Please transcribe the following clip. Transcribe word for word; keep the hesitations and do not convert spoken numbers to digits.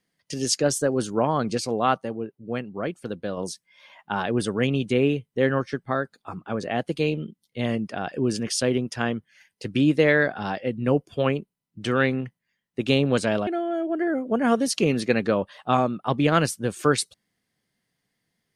to discuss that was wrong, just a lot that w- went right for the Bills. Uh, it was a rainy day there in Orchard Park. Um, I was at the game, and uh, it was an exciting time to be there. Uh, at no point during the game was I like, you know, I wonder, wonder how this game is going to go. Um, I'll be honest, the first